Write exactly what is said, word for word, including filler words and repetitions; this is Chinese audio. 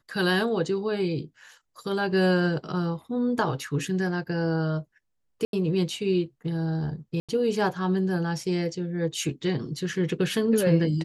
可能我就会和那个呃荒岛求生的那个电影里面去呃研究一下他们的那些就是取证，就是这个生存的对一